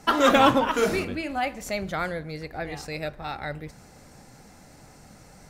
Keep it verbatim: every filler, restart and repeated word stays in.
we, we like the same genre of music, obviously, yeah. hip-hop, R and B.